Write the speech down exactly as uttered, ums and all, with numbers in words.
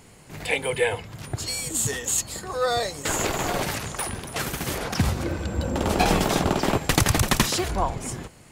Tango down. Jesus Christ. Shitballs.